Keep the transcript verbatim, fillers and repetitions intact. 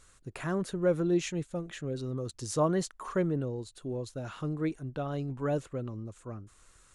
The counter-revolutionary functionaries are the most dishonest criminals towards their hungry and dying brethren on the front.